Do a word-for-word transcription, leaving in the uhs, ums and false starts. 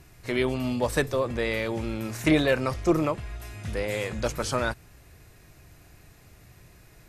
Escribí un boceto de un thriller nocturno de dos personas